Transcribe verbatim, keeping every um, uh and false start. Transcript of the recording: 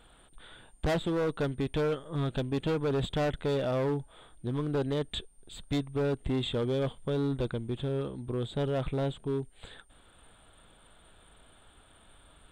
تاسو کمپیوټر کمپیوټر به سٹارټ کړئ او زمونږ د نیټ سپیډ به تیز شي او بیا خپل د کمپیوټر بروسر را خلاص کو